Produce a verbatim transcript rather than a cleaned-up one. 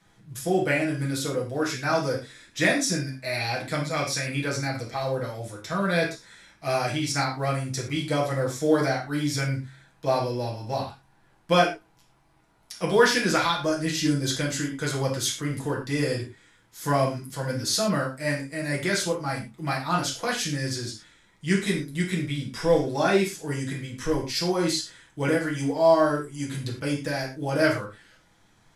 full ban of Minnesota abortion. Now the Jensen ad comes out saying he doesn't have the power to overturn it. Uh, he's not running to be governor for that reason, blah, blah, blah, blah, blah. But abortion is a hot button issue in this country because of what the Supreme Court did from from in the summer. And and I guess what my my honest question is, is you can you can be pro-life or you can be pro-choice, whatever you are, you can debate that, whatever.